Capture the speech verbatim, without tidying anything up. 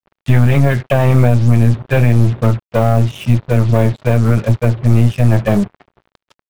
During her time as minister in Baghdad, she survived several assassination attempts.